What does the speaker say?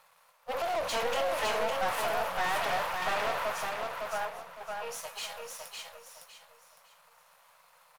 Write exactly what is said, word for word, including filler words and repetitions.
General frame buffing bad minor cosine section.